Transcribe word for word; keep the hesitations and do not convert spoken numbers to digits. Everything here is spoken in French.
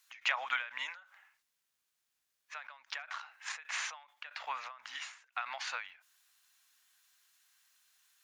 du carreau de la mine, cinquante-quatre sept cent quatre-vingt-dix à Mansueil.